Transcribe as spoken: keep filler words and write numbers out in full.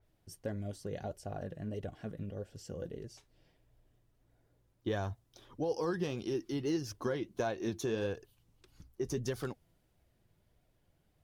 they're mostly outside and they don't have indoor facilities. Yeah. Well, erging, it, it is great that it's a, it's a different